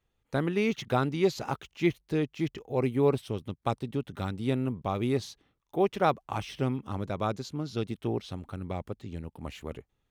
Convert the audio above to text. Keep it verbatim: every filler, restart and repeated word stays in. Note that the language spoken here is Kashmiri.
تمہِ لیٖچھ گاندھی یَس اکھ چِٹھۍ تہٕ چِٹھۍ اورٕ یور سوزنہٕ پتہٕ دِیُت گاندھی یَن بھاوے یَس کوچراب آشرم، احمد آبادس منٛز ذٲتی طور سمکھنہٕ باپتھ یِنُک مشورٕ۔